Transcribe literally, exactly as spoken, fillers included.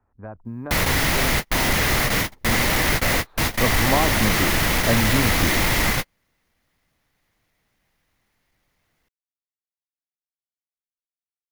that nothing of magnitude and unity.